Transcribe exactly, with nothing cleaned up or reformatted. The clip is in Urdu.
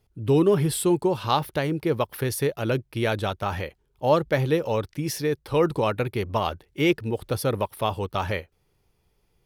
دونوں حصوں کو ہاف ٹائم کے وقفے سے الگ کیا جاتا ہے اور پہلے اور تیسرے تھرڈ کوارٹر کے بعد ایک مختصر وقفہ ہوتا ہے۔